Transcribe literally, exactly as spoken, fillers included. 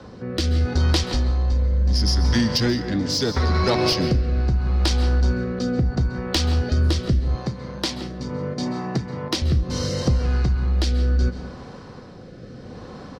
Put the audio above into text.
This is a D J M Z production.